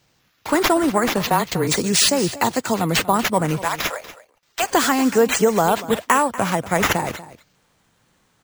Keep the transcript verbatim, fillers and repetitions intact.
Quince only works with factories that use safe, ethical, and responsible manufacturing. Get the high-end goods you'll love without the high price tag.